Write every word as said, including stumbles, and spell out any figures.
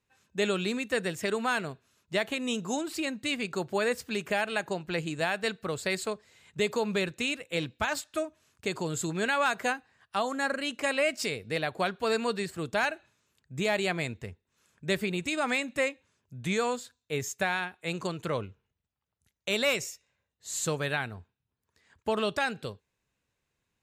de los límites del ser humano, ya que ningún científico puede explicar la complejidad del proceso de convertir el pasto que consume una vaca a una rica leche de la cual podemos disfrutar diariamente. Definitivamente, Dios está en control. Él es soberano. Por lo tanto,